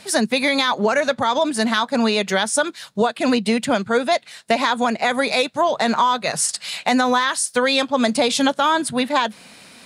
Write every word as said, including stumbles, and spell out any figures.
and figuring out what are the problems and how can we address them? What can we do to improve it? They have one every April and August. And the last three implementation-a-thons, we've had